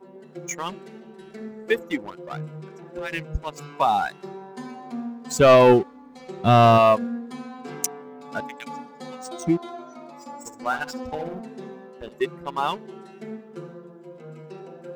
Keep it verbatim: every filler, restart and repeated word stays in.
Trump, fifty-one Biden. Biden plus five. So, um, I think it was plus two. The last poll that did come out.